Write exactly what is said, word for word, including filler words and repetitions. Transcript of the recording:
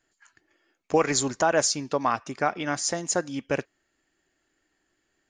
Può risultare asintomatica in assenza di ipertensione.